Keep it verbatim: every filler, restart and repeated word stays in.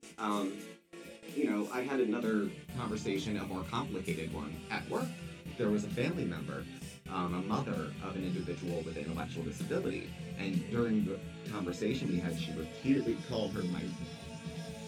Um, you know, I had another conversation, a more complicated one, at work. There was a family member, um, a mother of an individual with intellectual disability, and during the conversation we had, she repeatedly called her my